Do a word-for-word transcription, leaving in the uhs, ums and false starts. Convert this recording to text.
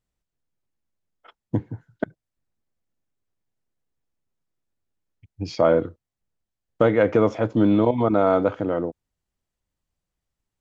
مش عارف. فجأة كده صحيت من النوم انا داخل علوم.